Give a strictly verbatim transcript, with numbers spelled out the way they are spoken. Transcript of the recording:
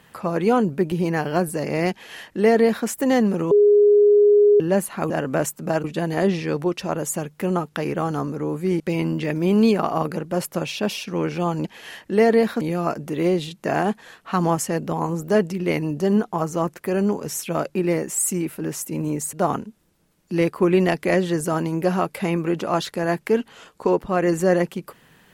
کاریان بگهینا غزه لری خستنن مرو لزحو در بست بر جن اجبو چار سرکرنا قیران مرووی بنجامین یا آگر بستا شش روزان لرخ یا دریج ده حماس دانزده دیلندن آزاد کرن و اسرائیل سی فلسطینی سدان. لیکولی نکه جزانینگه ها کمبریج آشکره کر که پارزه رکی